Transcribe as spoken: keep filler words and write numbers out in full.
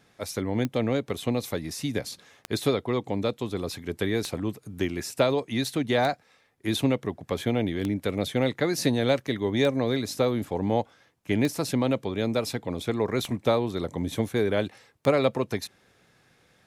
hasta el momento a nueve personas fallecidas. Esto de acuerdo con datos de la Secretaría de Salud del Estado, y esto ya es una preocupación a nivel internacional. Cabe señalar que el gobierno del Estado informó que en esta semana podrían darse a conocer los resultados de la Comisión Federal para la Protección